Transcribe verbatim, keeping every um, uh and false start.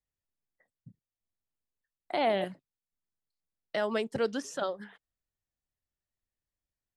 É, é uma introdução.